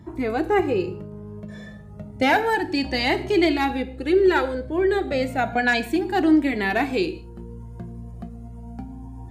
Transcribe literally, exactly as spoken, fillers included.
ठेवत आहे. त्यावरती तयार केलेला व्हिप क्रीम लावून पूर्ण बेस आपण आयसिंग करून घेणार आहे.